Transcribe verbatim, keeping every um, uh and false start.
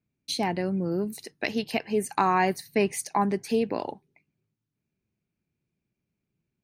Shadow moved, but he kept his eyes fixed on the table.